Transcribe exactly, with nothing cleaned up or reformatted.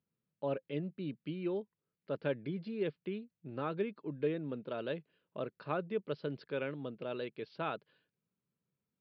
और N P P O तथा D G F T नागरिक उड्डयन मंत्रालय और खाद्य प्रसंस्करण मंत्रालय के साथ